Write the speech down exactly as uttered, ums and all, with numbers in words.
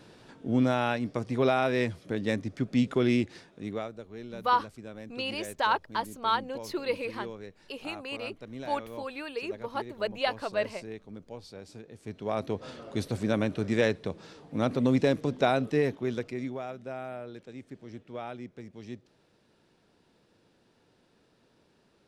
Una in particolare per gli enti più piccoli riguarda quella dell'affidamento diretto. ਮੇਰੇ stock ਅਸਮਾਨ ਨੂੰ ਛੂ ਰਹੇ ਹਨ। ਇਹ ਮੇਰੇ ਪੋਰਟਫੋਲੀਓ ਲਈ ਬਹੁਤ ਵਧੀਆ ਖਬਰ ਹੈ। Come possa essere effettuato questo affidamento diretto. Un'altra novità importante è quella che riguarda le tariffe progettuali per i progetti